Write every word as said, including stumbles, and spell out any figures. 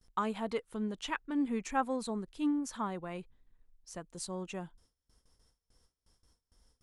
"I had it from the chapman who travels on the King's highway," said the soldier.